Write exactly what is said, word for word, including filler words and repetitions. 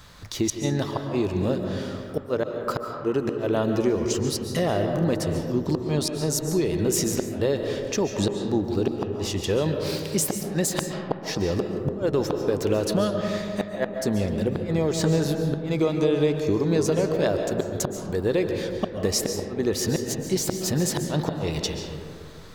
Kesin hayır mı olarak kararları değerlendiriyorsunuz. Eğer bu metodu uygulamıyorsanız bu yayında sizlerle çok güzel bulguları paylaşacağım. İsterseniz başlayalım. Bu arada ufak bir hatırlatma. Eğer yaptığım yayınları beğeniyorsanız beğeni göndererek, yorum yazarak veya takip ederek bana destek olabilirsiniz. İsterseniz hemen konuya geçelim.